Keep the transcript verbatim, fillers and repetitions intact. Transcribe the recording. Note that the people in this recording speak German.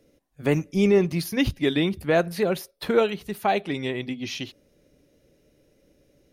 Wenn ihnen dies nicht gelingt, werden sie als törichte Feiglinge in die Geschichte.